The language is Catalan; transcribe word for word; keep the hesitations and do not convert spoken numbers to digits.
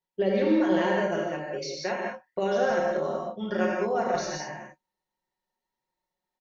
La llum melada del capvespre posa a to un racó arrecerat.